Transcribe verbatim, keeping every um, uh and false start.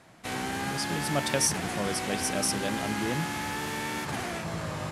Das will ich jetzt mal testen, bevor wir jetzt gleich das erste Rennen angehen.